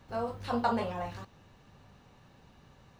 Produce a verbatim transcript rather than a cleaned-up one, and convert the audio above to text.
แล้วทำตำแหน่งอะไรคะ